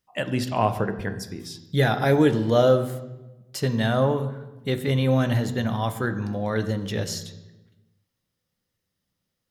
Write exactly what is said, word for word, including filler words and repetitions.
at least offered appearance fees? Yeah, I would love to know if anyone has been offered more than just